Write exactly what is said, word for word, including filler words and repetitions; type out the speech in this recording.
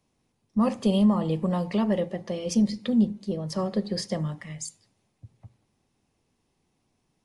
Martini ema oli kunagi klaveriõpetaja ja esimesed tunnidki on saadud just tema käest.